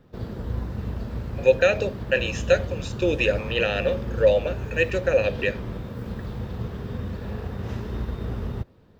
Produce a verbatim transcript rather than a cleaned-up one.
Avvocato penalista con studi a Milano, Roma, Reggio Calabria.